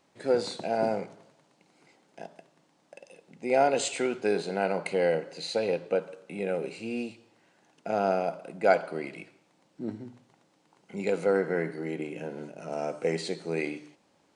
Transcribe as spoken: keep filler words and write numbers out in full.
Because um, the honest truth is, and I don't care to say it, but, you know, he uh, got greedy. Mm-hmm. He got very, very greedy, and uh, basically